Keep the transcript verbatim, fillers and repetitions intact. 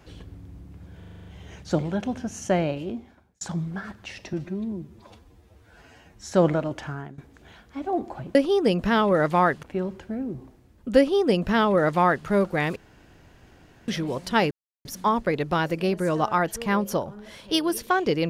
So little to say, so much to do. So little time. I don't quite. The Healing Power of Art. Feel through. The Healing Power of Art program. Usual types operated by the Gabriola Arts Council. It was funded in